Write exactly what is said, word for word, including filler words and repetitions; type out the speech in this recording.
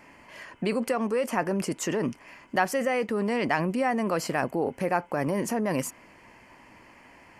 미국 정부의 자금 지출은 납세자의 돈을 낭비하는 것이라고 백악관은 설명했습니다.